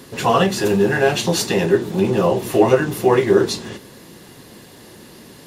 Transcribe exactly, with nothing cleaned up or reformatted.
Electronics in an international standard, we know four hundred forty hertz